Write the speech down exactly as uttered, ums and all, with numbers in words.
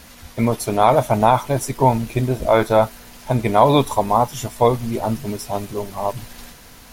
Emotionale Vernachlässigung im Kindesalter kann genauso traumatische Folgen wie andere Misshandlungen haben.